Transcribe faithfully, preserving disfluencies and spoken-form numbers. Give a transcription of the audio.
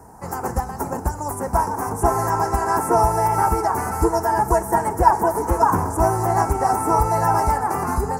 La verdad, la libertad no se paga. Sol de la mañana, sol de la vida. Tú nos das la fuerza, energía positiva. Sol de la vida, sol de la mañana.